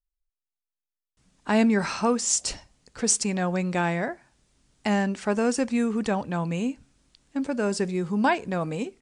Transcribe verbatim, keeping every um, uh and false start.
I am your host, Christina Wingeier, and for those of you who don't know me, and for those of you who might know me,